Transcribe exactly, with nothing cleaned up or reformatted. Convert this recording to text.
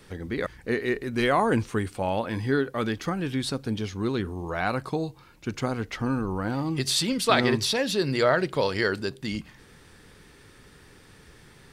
They can be. It, it, they are in free fall, and here are they trying to do something just really radical to try to turn it around? It seems like you know? it. It says in the article here that the